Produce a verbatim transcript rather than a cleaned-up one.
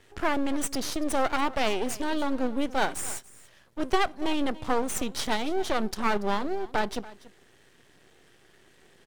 Prime Minister Shinzo Abe is no longer with us. Would that mean a policy change on Taiwan by Japan?